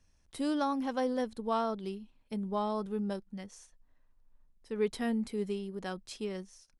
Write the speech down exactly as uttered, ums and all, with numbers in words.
Too long have I lived wildly, in wild remoteness, to return to thee without tears.